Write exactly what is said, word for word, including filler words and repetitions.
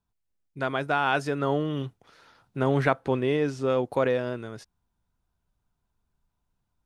Ainda mais da Ásia, não, não japonesa ou coreana, assim.